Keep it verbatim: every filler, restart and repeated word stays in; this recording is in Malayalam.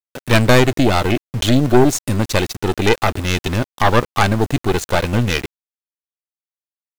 രണ്ടായിരത്തി ആറിൽ ഡ്രീം ഗേൾസ് എന്ന ചലച്ചിത്രത്തിലെ അഭിനയത്തിന് അവർ അനവധി പുരസ്കാരങ്ങൾ നേടി.